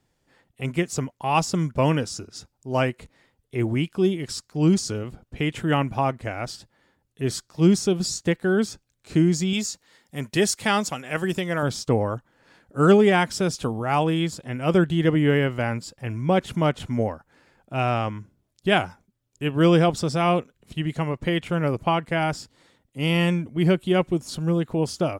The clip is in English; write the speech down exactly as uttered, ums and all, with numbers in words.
and get some awesome bonuses like a weekly exclusive Patreon podcast, exclusive stickers, koozies, and discounts on everything in our store, early access to rallies and other D W A events, and much, much more. Um, yeah, it really helps us out if you become a patron of the podcast, and we hook you up with some really cool stuff.